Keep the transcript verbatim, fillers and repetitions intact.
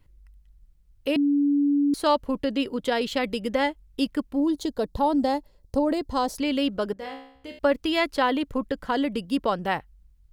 एह् सौ फुट्ट दी उचाई शा डिग्गदा ऐ, इक पूल च कट्ठा होंदा ऐ, थोह्‌ड़े फासले लेई बगदा ऐ ते परतियै चाली फुट्ट ख'ल्ल डिग्गी पौंदा ऐ।